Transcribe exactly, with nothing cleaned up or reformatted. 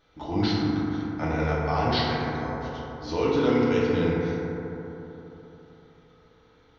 Grundstück an einer Bahnstrecke kauft, sollte damit rechnen